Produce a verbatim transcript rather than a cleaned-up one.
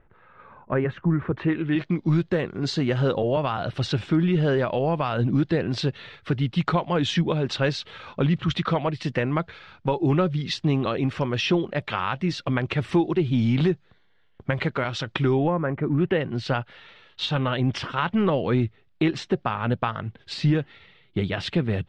og jeg skulle fortælle, hvilken uddannelse jeg havde overvejet. For selvfølgelig havde jeg overvejet en uddannelse, fordi de kommer i syvoghalvtreds, og lige pludselig kommer de til Danmark, hvor undervisning og information er gratis, og man kan få det hele. Man kan gøre sig klogere, man kan uddanne sig. Så når en tretten-årig ældste barnebarn siger, ja, jeg skal være